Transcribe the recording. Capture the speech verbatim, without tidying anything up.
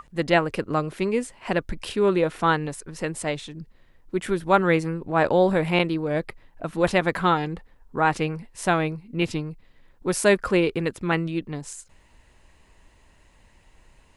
The delicate long fingers had a peculiar fineness of sensation, which was one reason why all her handiwork, of whatever kind, writing, sewing, knitting, was so clear in its minuteness.